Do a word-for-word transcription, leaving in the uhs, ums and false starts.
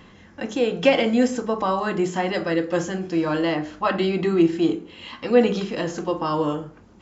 Okay, get a new superpower decided by the person to your left. What do you do with it? I'm going to give you a superpower.